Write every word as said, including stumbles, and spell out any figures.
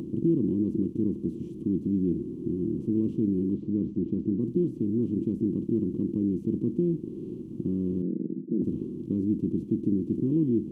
Партнером у нас маркировка существует в виде э, соглашения о государственном частном партнерстве. Нашим частным партнером компания СРПТ, э, Центр развития перспективных технологий.